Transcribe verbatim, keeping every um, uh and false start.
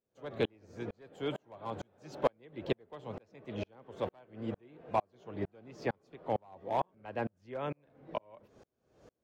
Je souhaite que les études soient rendues disponibles. Les Québécois sont assez intelligents pour se faire une idée basée sur les données scientifiques qu'on va avoir. Madame Dionne